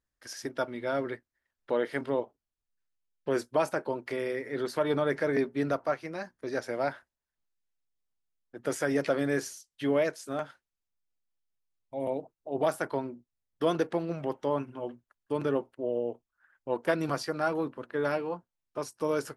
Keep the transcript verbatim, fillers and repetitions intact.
que se sienta amigable. Por ejemplo, pues basta con que el usuario no le cargue bien la página, pues ya se va. Entonces ahí ya también es U X, ¿no? O, o basta con dónde pongo un botón, o dónde lo, o, o qué animación hago y por qué la hago. Entonces todo eso